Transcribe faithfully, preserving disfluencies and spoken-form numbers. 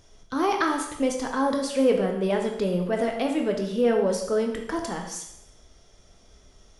I asked Mister Aldous Raeburn the other day whether everybody here was going to cut us.